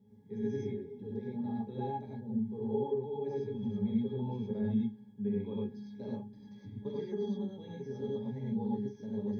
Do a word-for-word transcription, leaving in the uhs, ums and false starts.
Es decir, yo tengo una plata, compro oro, ¿cómo es ese funcionamiento, ese modus operandi de Goldex? Claro, cualquier persona puede ingresar a la página de Goldex, la cual es